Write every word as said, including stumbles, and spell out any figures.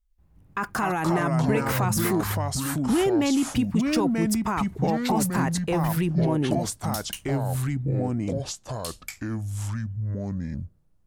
Akara na breakfast food wey many people chop with pap or custard every morning. Custard every morning. Custard every morning.